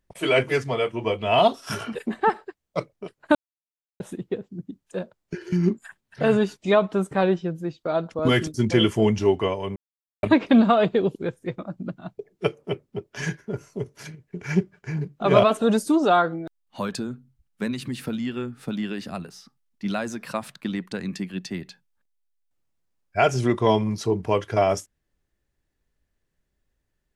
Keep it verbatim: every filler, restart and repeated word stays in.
Vielleicht jetzt mal darüber nach. Das ich jetzt nicht, ja. Also ich glaube, das kann ich jetzt nicht beantworten. Du möchtest einen Telefonjoker und genau, ich rufe jetzt jemanden an. Aber ja. Was würdest du sagen? Heute, wenn ich mich verliere, verliere ich alles. Die leise Kraft gelebter Integrität. Herzlich willkommen zum Podcast